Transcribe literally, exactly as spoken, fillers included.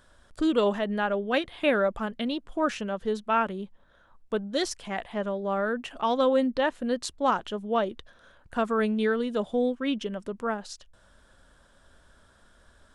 Pluto had not a white hair upon any portion of his body, but this cat had a large, although indefinite, splotch of white, covering nearly the whole region of the breast.